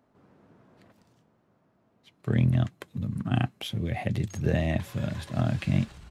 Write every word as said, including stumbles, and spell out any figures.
Let's bring up the map. So we're headed there first. Okay.